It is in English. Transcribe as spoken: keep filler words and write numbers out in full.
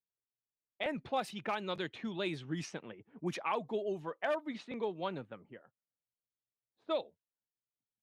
And plus, he got another two lays recently, which I'll go over every single one of them here. So,